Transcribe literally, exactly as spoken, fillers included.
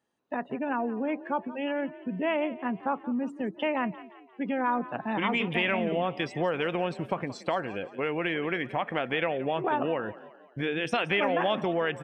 that they're gonna wake up later today and talk to Mister K and figure out. Uh, what do you mean they don't want this war? They're the ones who fucking started it. What, what, are, what are they talking about? They don't want well, the war. It's not. They don't want the war. It's